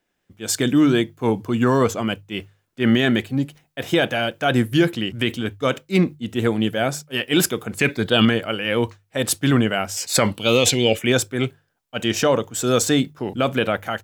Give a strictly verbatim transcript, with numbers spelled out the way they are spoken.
bliver skældt ud ikke, på, på Euros om, at det, det er mere mekanik, at her, der, der er det virkelig viklet godt ind i det her univers, og jeg elsker konceptet der med at lave, have et spilunivers, som breder sig ud over flere spil, og det er sjovt at kunne sidde og se på Love Letter-karakterer,